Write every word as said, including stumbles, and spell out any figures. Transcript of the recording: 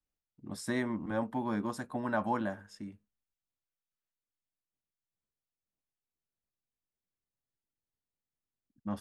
No sé, me da un poco de cosas, es como una bola, sí. No